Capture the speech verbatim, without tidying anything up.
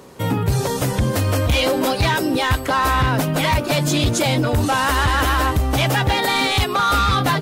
Eumo ya myaka ya jechiche numba.